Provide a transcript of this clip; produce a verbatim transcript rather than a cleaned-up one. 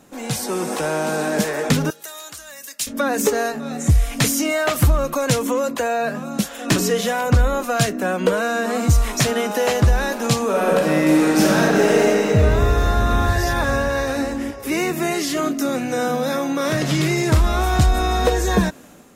Me soltar, tudo tão doido que passa. E se eu for quando eu voltar, você já não vai tá mais, sem nem ter dado adeus, adeus. Olha, viver junto não é uma de